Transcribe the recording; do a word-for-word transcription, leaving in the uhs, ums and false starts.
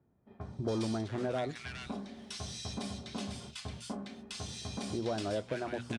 volumen general. Y bueno, ya tenemos un